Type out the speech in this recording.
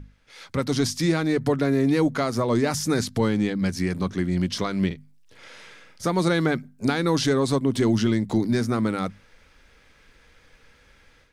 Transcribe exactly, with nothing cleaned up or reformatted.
pretože stíhanie podľa nej neukázalo jasné spojenie medzi jednotlivými členmi. Samozrejme, najnovšie rozhodnutie u Žilinku neznamená